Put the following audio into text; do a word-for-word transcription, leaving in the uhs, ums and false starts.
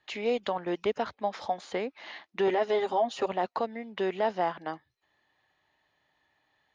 Située dans le département français de l'Aveyron sur la commune de Lavergne.